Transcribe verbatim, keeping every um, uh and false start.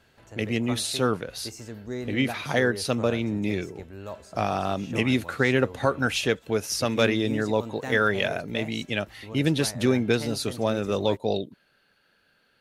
maybe a new service. Maybe you've hired somebody new. Um, maybe you've created a partnership with somebody in your local area. Maybe, you know, even just doing business with one of the local